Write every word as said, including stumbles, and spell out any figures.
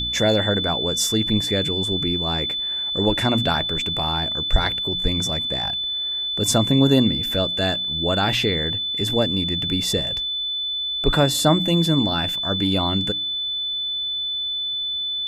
Trevor heard about what sleeping schedules will be like, or what kind of diapers to buy, or practical things like that. But something within me felt that what I shared is what needed to be said. Because some things in life are beyond the